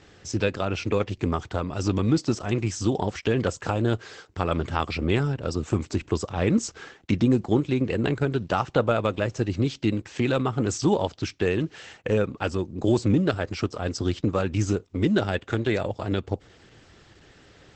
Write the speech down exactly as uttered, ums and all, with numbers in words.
Sie da gerade schon deutlich gemacht haben. Also man müsste es eigentlich so aufstellen, dass keine parlamentarische Mehrheit, also fünfzig plus eins, die Dinge grundlegend ändern könnte, darf dabei aber gleichzeitig nicht den Fehler machen, es so aufzustellen, äh, also einen großen Minderheitenschutz einzurichten, weil diese Minderheit könnte ja auch eine Pop